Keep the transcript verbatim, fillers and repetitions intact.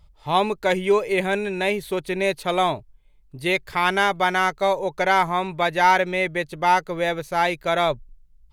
हम कहियो एहन नहि सोचने छलहुँ, जे खाना बना कऽ ओकरा हम बजारमे बेचबाक व्यवसाय करब।